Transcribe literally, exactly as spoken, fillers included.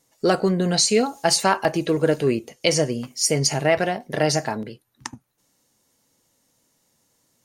La condonació es fa a títol gratuït, és a dir, sense rebre res a canvi.